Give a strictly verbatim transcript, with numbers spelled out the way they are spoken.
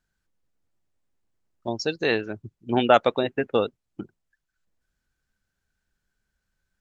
Com certeza. Não dá pra conhecer todos.